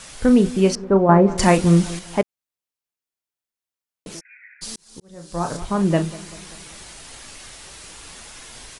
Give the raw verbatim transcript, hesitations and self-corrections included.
Prometheus, the wise Titan, had would have brought upon them.